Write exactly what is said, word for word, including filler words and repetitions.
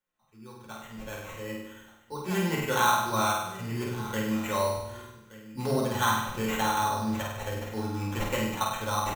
Io production services, alternative to out of work and you're looking for a new job, more than happy to shout out on this episode for you. Just get in touch with us.